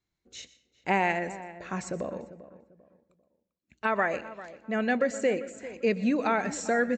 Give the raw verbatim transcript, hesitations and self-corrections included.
as possible. All right. Now, number six, if you are a service